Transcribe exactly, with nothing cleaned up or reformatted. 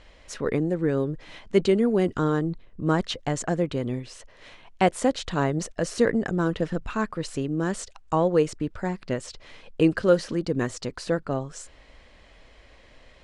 were in the room, the dinner went on much as other dinners. At such times, a certain amount of hypocrisy must always be practiced in closely domestic circles.